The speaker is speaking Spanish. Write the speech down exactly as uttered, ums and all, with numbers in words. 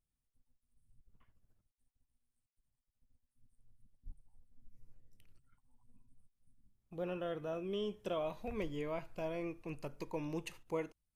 Bueno, la verdad mi trabajo me lleva a estar en contacto con muchos puertos.